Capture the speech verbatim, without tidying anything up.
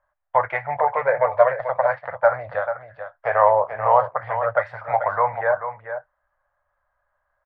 porque es un poco de, bueno, también fue para despertarme y ya, pero no es, por ejemplo, en países como Colombia,